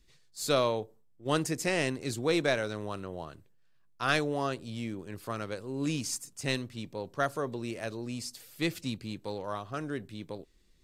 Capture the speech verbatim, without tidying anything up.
So one to ten is way better than one to one. I want you in front of at least ten people, preferably at least fifty people or one hundred people.